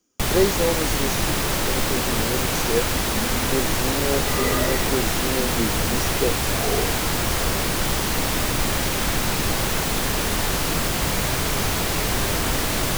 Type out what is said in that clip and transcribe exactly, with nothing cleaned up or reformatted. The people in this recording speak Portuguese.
três anos investindo no dinheiro, certo? Cozinha tem uma coisinha de vista.